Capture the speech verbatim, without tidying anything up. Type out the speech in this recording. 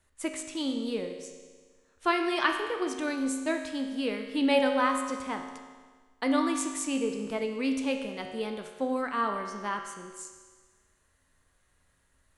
Sixteen years. Finally, I think it was during his thirteenth year, he made a last attempt, and only succeeded in getting retaken at the end of four hours of absence.